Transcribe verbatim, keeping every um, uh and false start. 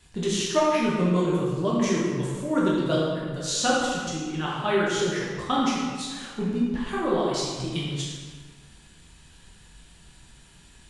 The destruction of the motive of luxury before the development of a substitute in a higher social conscience would be paralyzing to industry.